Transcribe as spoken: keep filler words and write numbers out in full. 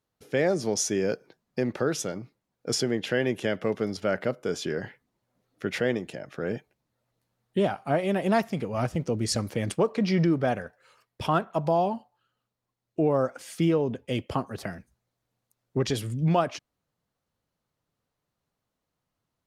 Fans will see it in person, assuming training camp opens back up this year for training camp, right? Yeah, I, and, and I think it will. I think there'll be some fans. What could you do better? Punt a ball or field a punt return, which is much